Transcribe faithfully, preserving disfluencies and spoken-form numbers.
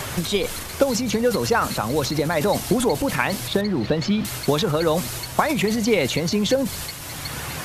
是洞悉全球走向，掌握世界脉动，无所不谈，深入分析。我是何荣，寰宇全世界全新升。